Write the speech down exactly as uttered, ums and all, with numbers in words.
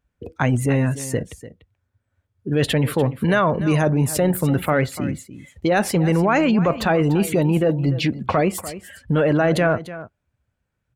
Isaiah said. Verse twenty-four, now they had been sent from the Pharisees. They asked him, then why are you baptizing if you are neither the Jew Christ, nor Elijah,